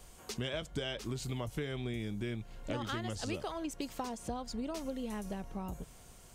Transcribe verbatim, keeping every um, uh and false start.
Man, F that, listen to my family, and then no, everything honest, messes we up. We can only speak for ourselves. We don't really have that problem.